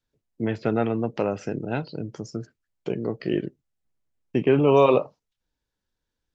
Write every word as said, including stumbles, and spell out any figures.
Me están hablando para cenar, entonces tengo que ir. Si quieres luego,